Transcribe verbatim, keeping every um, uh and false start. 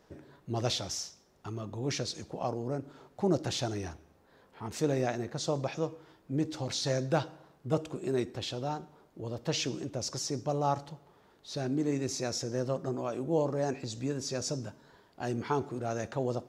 madashaas ama gogoshaas ay ku aruureen kuna tashanayaan waxaan filayaa inay ka soo baxdo mid horseeda dadku inay tashadaan wada tashigu intaas ka sii ballaarto saamilayda siyaasadeed oo dhan oo ay ugu horeeyaan xisbiyada siyaasadda ay maxaan ku iraahdaa ka wada